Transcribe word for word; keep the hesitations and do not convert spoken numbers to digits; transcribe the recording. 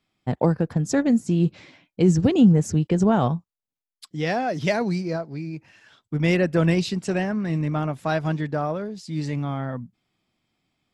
Orca Conservancy is winning this week as well. Yeah, yeah, we uh, we we made a donation to them in the amount of five hundred dollars using our